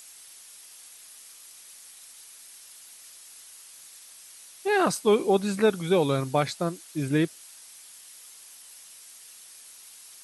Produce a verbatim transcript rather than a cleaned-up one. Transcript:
Ya aslında o, o diziler güzel oluyor. Yani baştan izleyip